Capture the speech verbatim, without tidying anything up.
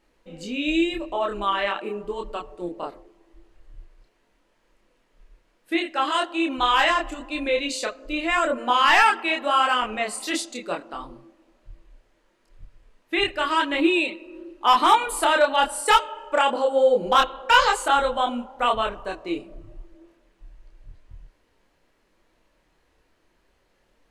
जीव और माया, इन दो तत्वों पर। फिर कहा कि माया चूंकि मेरी शक्ति है और माया के द्वारा मैं सृष्टि करता हूं। फिर कहा नहीं, अहम सर्वस्य प्रभवो मत्तः सर्वं प्रवर्तते।